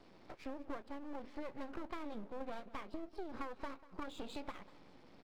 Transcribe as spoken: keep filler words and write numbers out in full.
如果詹姆斯能够带领湖人打进季后赛，或许是打